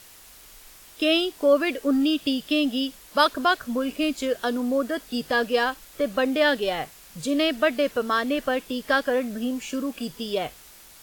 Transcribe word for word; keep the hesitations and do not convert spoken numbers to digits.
केईं कोविड उन्नी टीकें गी बक्ख बक्ख मुल्खें च अनुमोदत कीता गेआ ते बंडेआ गेआ ऐ, जि'नें बड्डे पैमाने पर टीकाकरण म्हीम शुरू कीती ऐ।